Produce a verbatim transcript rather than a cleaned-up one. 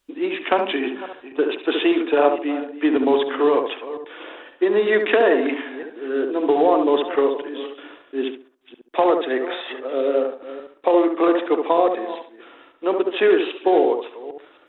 each country that is perceived to have be, be the most corrupt. In the U K, uh, number one most corrupt is, is politics, uh, political parties. Number two is sport.